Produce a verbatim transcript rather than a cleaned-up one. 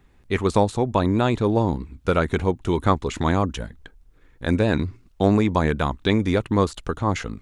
It was also by night alone that I could hope to accomplish my object, and then only by adopting the utmost precaution.